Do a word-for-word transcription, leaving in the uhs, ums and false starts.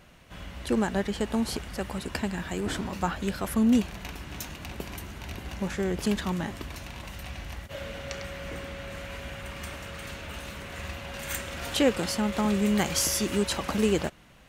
就买了这些东西，再过去看看还有什么吧。一盒蜂蜜，我是经常买。这个相当于奶昔，有巧克力的。